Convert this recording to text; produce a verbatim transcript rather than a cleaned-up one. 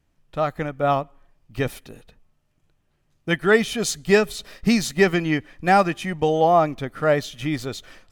Talking about gifted. The gracious gifts He's given you now that you belong to Christ Jesus.